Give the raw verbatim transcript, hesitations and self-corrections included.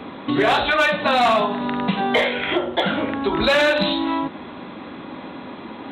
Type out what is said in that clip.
We ask you right now to bless